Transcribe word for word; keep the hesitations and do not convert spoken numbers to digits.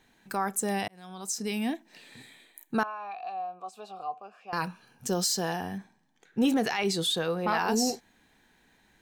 karten en allemaal dat soort dingen. Maar het uh, was best wel grappig. Ja, het was uh, niet met ijs of zo, helaas. Maar hoe...